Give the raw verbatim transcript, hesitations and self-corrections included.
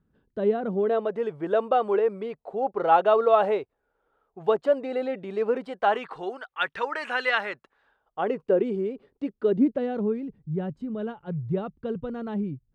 तयार होण्यामधील विलंबामुळे मी खूप रागावलो आहे. वचन दिलेली डिलिव्हरीची तारीख होऊन आठवडे झाले आहेत आणि तरीही ती कधी तयार होईल याची मला अद्याप कल्पना नाही.